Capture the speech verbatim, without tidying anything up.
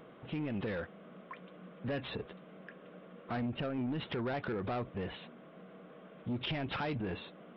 Hang in there. That's it. I'm telling Mister Racker about this. You can't hide this.